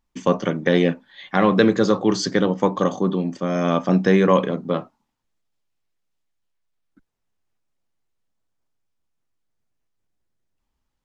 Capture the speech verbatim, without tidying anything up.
الفترة الجاية. يعني أنا قدامي كذا كورس كده بفكر اخدهم ف... فانت ايه رأيك بقى؟